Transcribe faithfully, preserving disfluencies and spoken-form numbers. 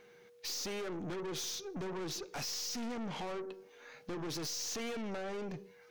same, there was, there was a same heart, there was a same mind,